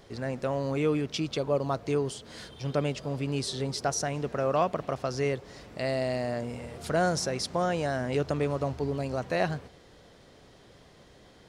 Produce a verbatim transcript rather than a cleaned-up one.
Então eu e o Tite, agora o Matheus, juntamente com o Vinícius, a gente está saindo para a Europa para fazer é, França, Espanha, eu também vou dar um pulo na Inglaterra.